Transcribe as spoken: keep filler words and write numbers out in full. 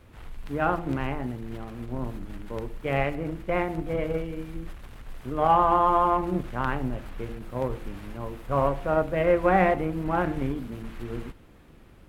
Young man and young woman, both gallant and gay, long time had been courting, no talk of a wedding. One evening to